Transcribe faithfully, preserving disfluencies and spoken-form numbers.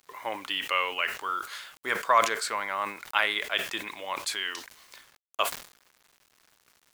Home Depot, like we're we have projects going on. I I didn't want to uh,